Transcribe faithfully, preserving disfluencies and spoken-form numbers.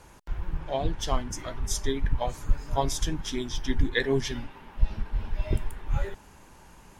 All joints are in state of constant change due to erosion.